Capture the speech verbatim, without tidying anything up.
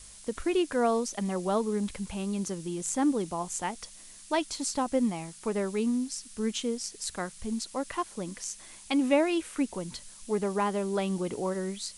The pretty girls and their well-groomed companions of the assembly ball set liked to stop in there for their rings, brooches, scarf pins, or cufflinks, and very frequent were the rather languid orders,